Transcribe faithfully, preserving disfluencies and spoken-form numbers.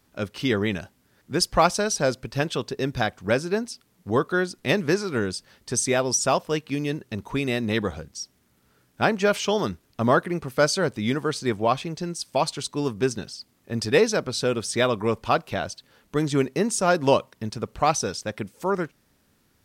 of Key Arena. This process has potential to impact residents, workers, and visitors to Seattle's South Lake Union and Queen Anne neighborhoods. I'm Jeff Schulman, a marketing professor at the University of Washington's Foster School of Business, and today's episode of Seattle Growth Podcast brings you an inside look into the process that could further...